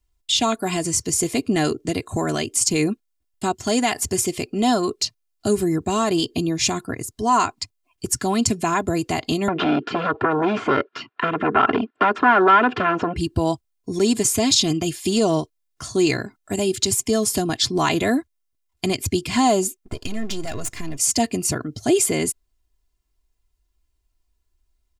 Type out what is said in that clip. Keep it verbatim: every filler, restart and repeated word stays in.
chakra has a specific note that it correlates to. If I play that specific note over your body and your chakra is blocked, it's going to vibrate that energy to help release it out of your body. That's why a lot of times when people leave a session, they feel clear or they just feel so much lighter. And it's because the energy that was kind of stuck in certain places